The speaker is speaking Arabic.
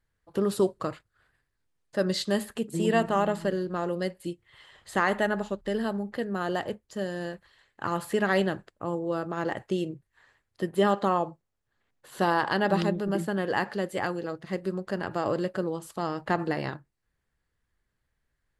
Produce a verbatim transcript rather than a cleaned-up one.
له سكر، فمش ناس كتيرة تعرف مم. المعلومات دي. ساعات انا بحط لها ممكن معلقة آه، عصير عنب او معلقتين، تديها طعم. فانا بحب مم. مثلا الاكلة دي قوي، لو تحبي ممكن ابقى اقول لك الوصفة كاملة يعني.